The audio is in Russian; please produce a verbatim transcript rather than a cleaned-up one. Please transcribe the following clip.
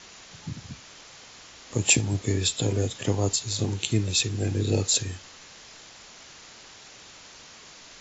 почему перестали открываться замки на сигнализации